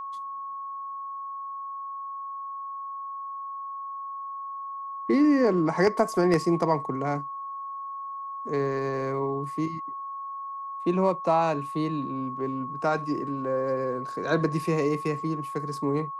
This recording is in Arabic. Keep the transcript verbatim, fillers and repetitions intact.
في الحاجات بتاعت اسماعيل ياسين طبعا كلها. آه، وفي في اللي هو بتاع الفيل ال- بتاع دي ال- الخ- العلبة دي فيها ايه، فيها فيل مش فاكر اسمه ايه.